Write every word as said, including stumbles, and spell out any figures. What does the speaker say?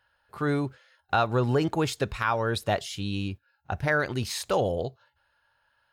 crew uh, relinquished the powers that she apparently stole.